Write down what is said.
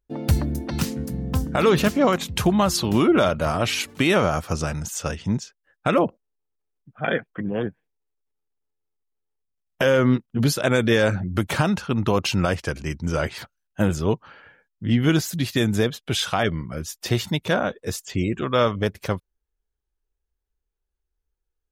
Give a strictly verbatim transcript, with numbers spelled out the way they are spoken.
Hallo, ich habe hier heute Thomas Röhler da, Speerwerfer seines Zeichens. Hallo. Hi, guten Morgen. Ähm, du bist einer der bekannteren deutschen Leichtathleten, sag ich. Also, wie würdest du dich denn selbst beschreiben? Als Techniker, Ästhet oder Wettkampf?